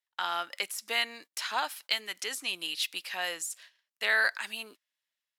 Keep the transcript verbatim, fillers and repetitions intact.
Um, it's been tough in the Disney niche because there, I mean,